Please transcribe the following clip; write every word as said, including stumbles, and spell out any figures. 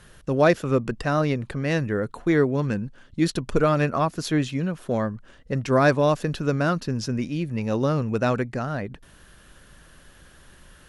The wife of a battalion commander, a queer woman, used to put on an officer's uniform and drive off into the mountains in the evening alone without a guide.